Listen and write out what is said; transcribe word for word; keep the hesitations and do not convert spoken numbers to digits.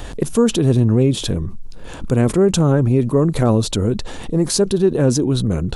At first it had enraged him, but after a time he had grown callous to it and accepted it as it was meant.